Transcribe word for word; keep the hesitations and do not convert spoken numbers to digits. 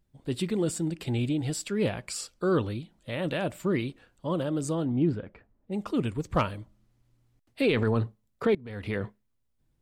that you can listen to Canadian History X early and ad-free on Amazon Music, included with Prime. Hey everyone, Craig Baird here.